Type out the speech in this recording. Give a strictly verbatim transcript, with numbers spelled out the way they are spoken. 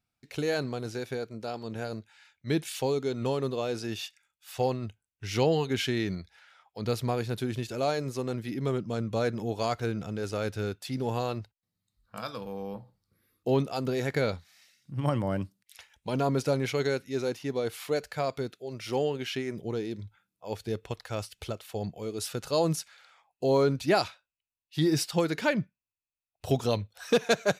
klären, meine sehr verehrten Damen und Herren, mit Folge neununddreißig von Genregeschehen. Und das mache ich natürlich nicht allein, sondern wie immer mit meinen beiden Orakeln an der Seite, Tino Hahn. Hallo. Und André Hecker. Moin, moin. Mein Name ist Daniel Schröckert, ihr seid hier bei Fred Carpet und Genregeschehen oder eben auf der Podcast-Plattform eures Vertrauens. Und ja, hier ist heute kein Programm.